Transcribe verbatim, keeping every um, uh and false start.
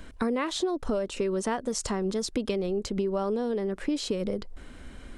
Our national poetry was at this time just beginning to be well known and appreciated.